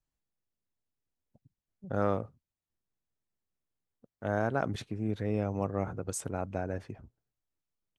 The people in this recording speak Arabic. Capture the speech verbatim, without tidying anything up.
اه. آه لا مش كتير، هي مرة واحدة بس اللي عدى عليها فيها.